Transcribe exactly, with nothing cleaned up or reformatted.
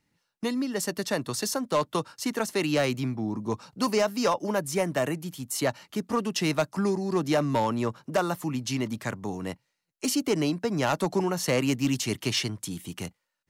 Nel millesettecentosessantotto si trasferì a Edimburgo, dove avviò un'azienda redditizia che produceva cloruro di ammonio dalla fuliggine di carbone e si tenne impegnato con una serie di ricerche scientifiche.